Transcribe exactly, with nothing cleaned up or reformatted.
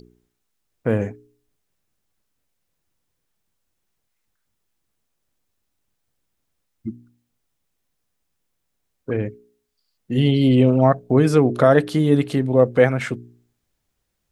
É. É. E uma coisa, o cara que ele quebrou a perna